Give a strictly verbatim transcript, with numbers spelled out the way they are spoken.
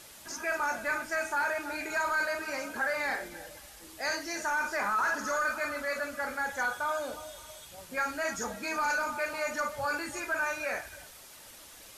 इसके माध्यम से सारे मीडिया वाले भी यहीं खड़े हैं। एलजी साहब से हाथ जोड़ के निवेदन करना चाहता हूं कि हमने झुग्गी वालों के लिए जो पॉलिसी बनाई है